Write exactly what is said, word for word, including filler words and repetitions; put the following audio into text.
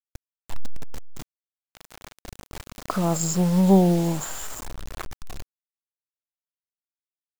Козлов.